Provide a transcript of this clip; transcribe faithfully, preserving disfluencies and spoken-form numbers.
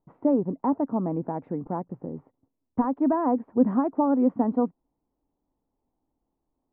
safe and ethical manufacturing practices. Pack your bags with high-quality essentials